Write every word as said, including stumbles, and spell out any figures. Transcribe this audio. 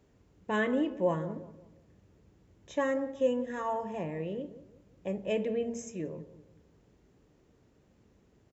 Bani Buang, Chan Keng Howe Harry, and Edwin Siew.